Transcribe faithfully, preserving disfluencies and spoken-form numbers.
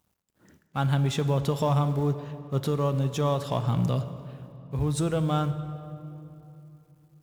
من همیشه با تو خواهم بود و تو را نجات خواهم داد. به حضور من